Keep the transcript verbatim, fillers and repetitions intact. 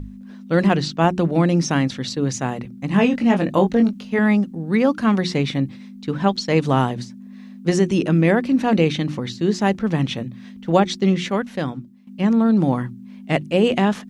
Learn how to spot the warning signs for suicide and how you can have an open, caring, real conversation to help save lives. Visit the American Foundation for Suicide Prevention to watch the new short film and learn more at A F